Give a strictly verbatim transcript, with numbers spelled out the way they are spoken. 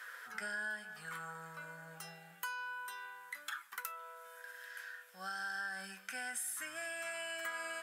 ganhou. Why que sim.